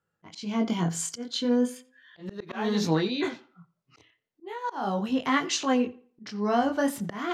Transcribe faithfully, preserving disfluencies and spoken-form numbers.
that she had to have stitches. And did the guy just And leave? no, he actually drove us back.